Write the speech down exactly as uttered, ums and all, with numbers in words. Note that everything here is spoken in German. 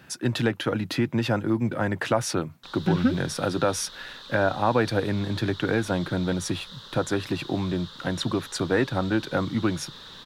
Intellektualität nicht an irgendeine Klasse gebunden mhm. ist. Also dass äh, ArbeiterInnen intellektuell sein können, wenn es sich tatsächlich um den, einen Zugriff zur Welt handelt. Ähm, übrigens